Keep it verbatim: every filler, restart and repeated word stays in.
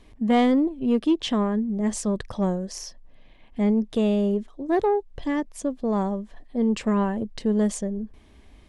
Then Yuki-chan nestled close and gave little pats of love and tried to listen.